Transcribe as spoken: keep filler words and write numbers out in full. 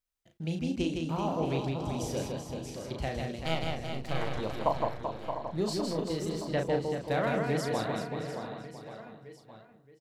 Maybe they, they are already researched Italian and quality of thought. We also notice that there are risk ones.